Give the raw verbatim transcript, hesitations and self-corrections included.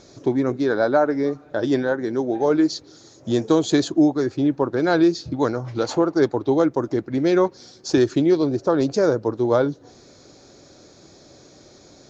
tuvieron que ir al alargue, ahí en el alargue no hubo goles, y entonces hubo que definir por penales, y bueno, la suerte de Portugal, porque primero se definió donde estaba la hinchada de Portugal,